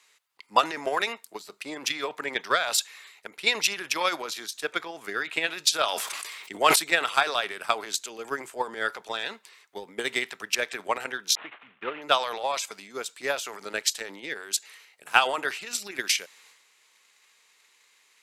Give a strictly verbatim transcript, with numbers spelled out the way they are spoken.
Monday morning was the P M G opening address, and P M G DeJoy was his typical, very candid self. He once again highlighted how his Delivering for America plan will mitigate the projected one hundred sixty billion dollars loss for the U S P S over the next ten years, and how under his leadership,